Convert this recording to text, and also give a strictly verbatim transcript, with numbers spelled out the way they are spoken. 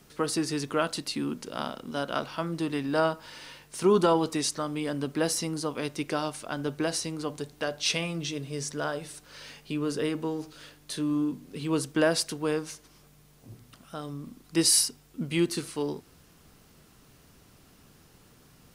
expresses his gratitude uh, that Alhamdulillah, through Dawat Islami and the blessings of I'tikaf and the blessings of the, that change in his life, he was able to, he was blessed with um, this beautiful